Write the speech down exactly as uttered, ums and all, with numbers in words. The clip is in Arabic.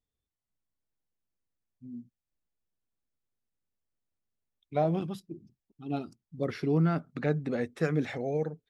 مم. لا بص بص، انا برشلونه بجد بقت تعمل حوار